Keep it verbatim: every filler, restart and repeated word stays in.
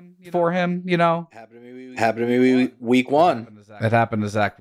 for him, you know. Happened to me week one. It happened to Zach